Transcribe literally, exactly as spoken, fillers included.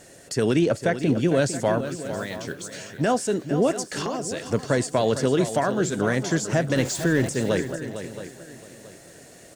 Volatility affecting U S farmers and ranchers. Nelson, what's causing the price volatility farmers and ranchers have been experiencing lately?